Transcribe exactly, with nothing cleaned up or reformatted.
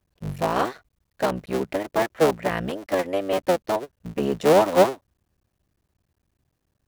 वाह, कंप्यूटर पर प्रोग्रामिंग करने में तो तुम बेजोड़ हो।